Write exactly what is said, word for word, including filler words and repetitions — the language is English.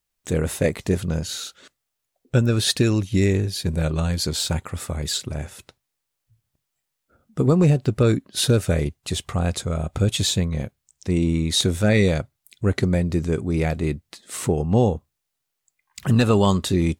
their effectiveness, and there were still years in their lives of sacrifice left. But when we had the boat surveyed just prior to our purchasing it, the surveyor recommended that we added four more. I never want to